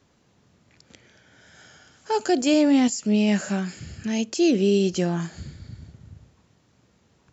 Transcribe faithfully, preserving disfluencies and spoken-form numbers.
академия смеха найти видео